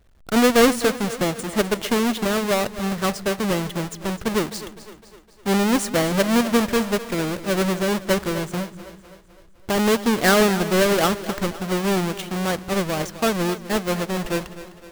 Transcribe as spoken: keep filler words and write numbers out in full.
Under those circumstances had the change now wrought in the household arrangements been produced, and in this way had Midwinter's victory over his own Quakerism, by making Allan the daily occupant of a room which he might otherwise hardly ever have entered,